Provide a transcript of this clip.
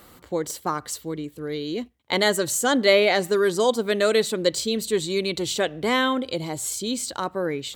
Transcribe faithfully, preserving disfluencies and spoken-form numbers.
reports Fox forty-three. And as of Sunday, as the result of a notice from the Teamsters Union to shut down, it has ceased operation.